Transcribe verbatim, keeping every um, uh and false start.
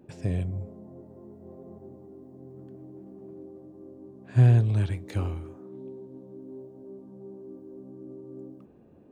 within and letting go.